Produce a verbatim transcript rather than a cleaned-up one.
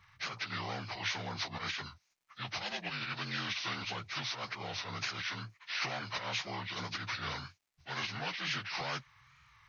Check your own personal information. You probably even use things like two-factor authentication, strong passwords, and a V P N. But as much as you try